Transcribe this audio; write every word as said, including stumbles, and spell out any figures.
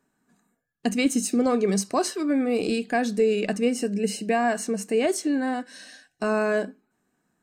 ответить многими способами, и каждый ответит для себя самостоятельно.